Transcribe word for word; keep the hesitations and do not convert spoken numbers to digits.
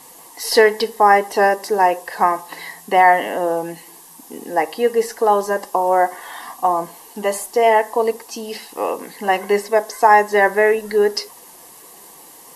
certified, like uh, they're um, like Yogis Closet or um, Vestiaire Collective, um, like these websites. They are very good.